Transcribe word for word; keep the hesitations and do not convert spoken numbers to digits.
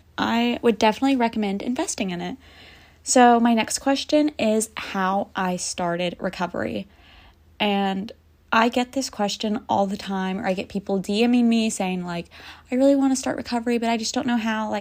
I would definitely recommend investing in it. So my next question is how I started recovery. And I get this question all the time, or I get people DMing me saying like, I really want to start recovery, but I just don't know how. Like,